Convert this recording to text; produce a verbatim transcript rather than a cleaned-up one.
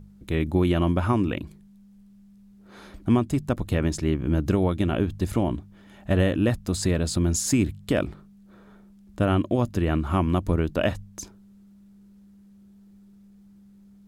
gå igenom behandling. När man tittar på Kevins liv med drogerna utifrån är det lätt att se det som en cirkel där han återigen hamnar på ruta ett.